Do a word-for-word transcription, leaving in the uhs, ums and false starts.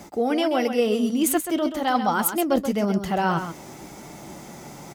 ಕೋಣೆ ಒಳಗೆ ಇಲಿ ಸತ್ತಿರೋ ಥರ ವಾಸನೆ ಬರ್ತಿದೆ ಒಂಥರ.